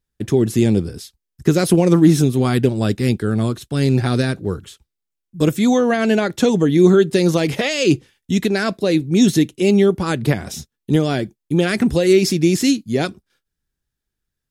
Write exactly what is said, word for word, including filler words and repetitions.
towards the end of this, because that's one of the reasons why I don't like Anchor, and I'll explain how that works. But if you were around in October, you heard things like, hey, you can now play music in your podcast. And you're like, you mean I can play A C D C? Yep.